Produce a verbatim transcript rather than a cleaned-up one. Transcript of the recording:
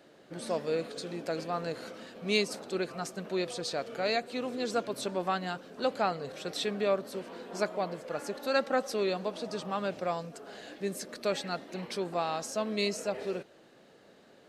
busowych, czyli tak zwanych miejsc, w których następuje przesiadka, jak i również zapotrzebowania lokalnych przedsiębiorców, zakładów pracy, które pracują, bo przecież mamy prąd, więc ktoś nad tym czuwa. Są miejsca, w których